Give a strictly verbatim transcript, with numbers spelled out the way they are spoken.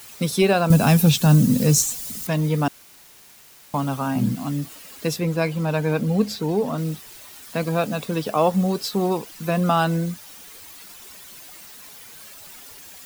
nicht jeder damit einverstanden ist, wenn jemand vorne rein. Und deswegen sage ich immer, da gehört Mut zu. Und da gehört natürlich auch Mut zu, wenn man